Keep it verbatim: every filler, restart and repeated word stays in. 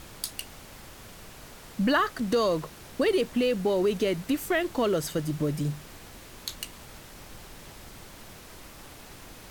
Black dog wey dey play ball wey get different colors for the body.